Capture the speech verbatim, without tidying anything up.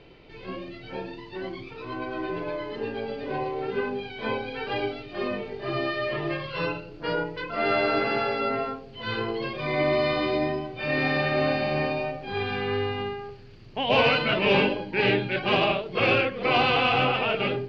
Olme hoch in die Fasergrade,